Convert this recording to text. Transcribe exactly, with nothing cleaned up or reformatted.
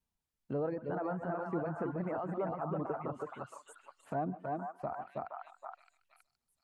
لدرجه ان انا بنسى نفسي وبنسى الدنيا اصلا لحد ما تخلص. فاهم فاهم ف... ف...